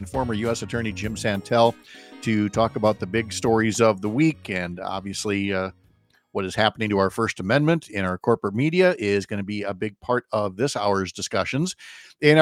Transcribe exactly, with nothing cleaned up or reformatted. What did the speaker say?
former U S Attorney Jim Santel to talk about the big stories of the week. And obviously, uh, what is happening to our First Amendment in our corporate media is going to be a big part of this hour's discussions. In